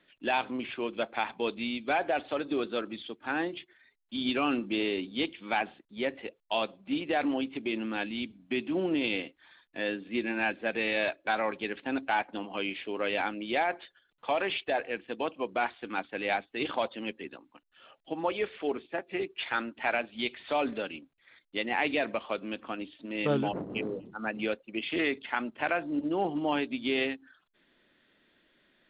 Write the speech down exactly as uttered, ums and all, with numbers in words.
لغو میشد و پهپادی و در سال دو هزار و بیست و پنج ایران به یک وضعیت عادی در محیط بین‌المللی بدون زیر نظر قرار گرفتن قطعنامه‌های شورای امنیت کارش در ارتباط با بحث مسئله هسته‌ای خاتمه پیدا می‌کنه. خب ما یه فرصت کمتر از یک سال داریم، یعنی اگر بخواد مکانیسم ما عملیاتی بشه کمتر از نه ماه دیگه